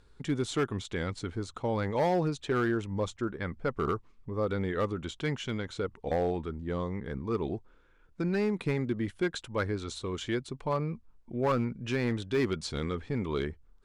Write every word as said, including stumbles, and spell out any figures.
to the circumstance of his calling all his terriers Mustard and Pepper, without any other distinction except old and young and little, the name came to be fixed by his associates upon one James Davidson of Hindley,